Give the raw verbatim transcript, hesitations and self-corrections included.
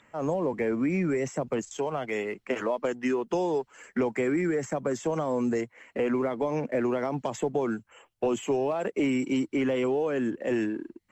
No, lo que vive esa persona que, que lo ha perdido todo, lo que vive esa persona donde el huracán, el huracán pasó por, por su hogar y, y, y le llevó el, el,